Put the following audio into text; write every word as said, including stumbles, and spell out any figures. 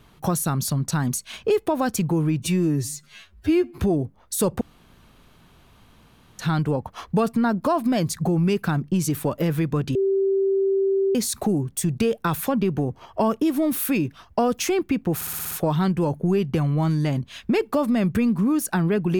cause am sometimes. If poverty go reduce, people support handwork, but na government go make am easy for everybody. School today affordable or even free, or train people for handwork wey dem wan learn. Make government bring rules and regulations